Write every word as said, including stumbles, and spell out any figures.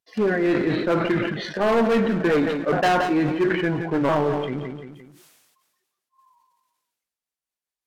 period is subject to scholarly debate about the Egyptian chronology.